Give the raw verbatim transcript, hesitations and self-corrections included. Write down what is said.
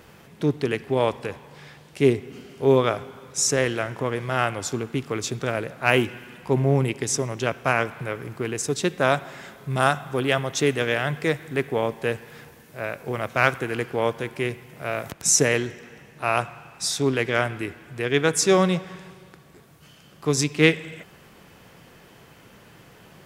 tutte le quote che ora Sell ha ancora in mano sulle piccole centrali ai comuni che sono già partner in quelle società, ma vogliamo cedere anche le quote, eh, una parte delle quote che eh, Sell ha sulle grandi derivazioni, così che